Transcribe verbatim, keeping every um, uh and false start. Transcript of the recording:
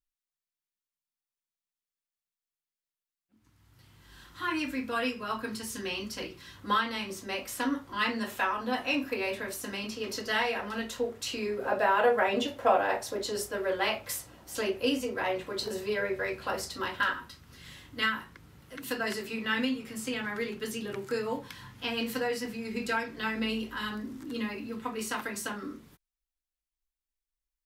Hi everybody, welcome to Cementi. My name's Maxim. I'm the founder and creator of Cementi, and today I want to talk to you about a range of products which is the Relax Sleep Easy range, which is very very close to my heart. Now, for those of you who know me, you can see I'm a really busy little girl, and for those of you who don't know me, um, you know, you're probably suffering some